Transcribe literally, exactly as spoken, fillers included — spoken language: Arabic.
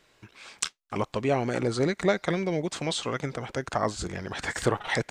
على الطبيعة وما إلى ذلك. لا، الكلام ده موجود في مصر، ولكن أنت محتاج تعزل، يعني محتاج تروح حتة